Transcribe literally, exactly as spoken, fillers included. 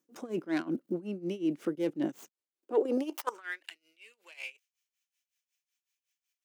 playground, we need forgiveness. But we need to learn a new way